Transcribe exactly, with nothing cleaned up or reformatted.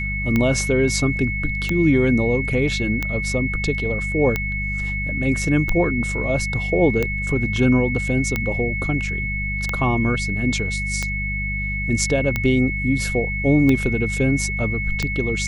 unless there is something peculiar in the location of some particular fort that makes it important for us to hold it for the general defense of the whole country, its commerce and interests, instead of being useful only for the defense of a particular